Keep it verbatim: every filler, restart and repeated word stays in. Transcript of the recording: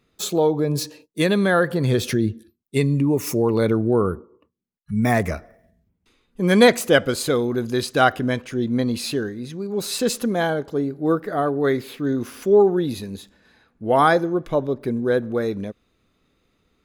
slogans in American history into a four-letter word, MAGA. In the next episode of this documentary miniseries, we will systematically work our way through four reasons why the Republican red wave never